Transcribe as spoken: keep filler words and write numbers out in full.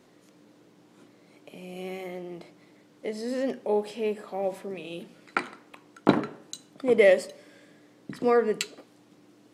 And this is an okay call for me. It is. It's more of a